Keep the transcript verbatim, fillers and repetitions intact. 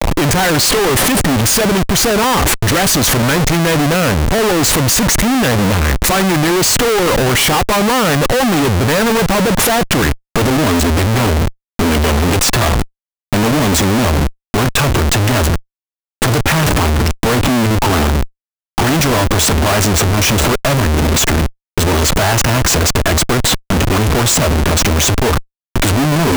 The entire store fifty to seventy percent off. Dresses from nineteen ninety-nine dollars. Polos from sixteen ninety-nine dollars. Find your nearest store or shop online only at Banana Republic Factory. For the ones who get going when the going gets tough. And the ones who know we're tougher together. For the Pathfinder, breaking new ground. Grainger offers supplies and solutions for every industry, as well as fast access to experts and twenty-four seven customer support. Because we know